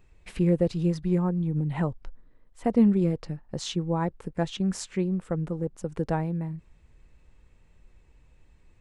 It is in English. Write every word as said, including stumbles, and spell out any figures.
"Fear that he is beyond human help," said Henrietta as she wiped the gushing stream from the lips of the dying man.